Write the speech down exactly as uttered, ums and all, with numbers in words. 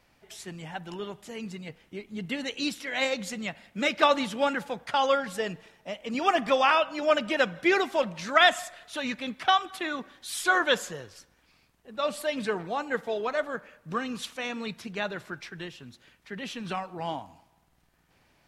and you have the little things, and you, you, you do the Easter eggs, and you make all these wonderful colors, and, and you want to go out, and you want to get a beautiful dress so you can come to services. And those things are wonderful, whatever brings family together for traditions. Traditions aren't wrong.